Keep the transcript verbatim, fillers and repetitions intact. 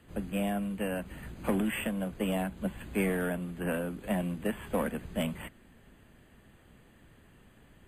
again, the pollution of the atmosphere and, uh, and this sort of thing.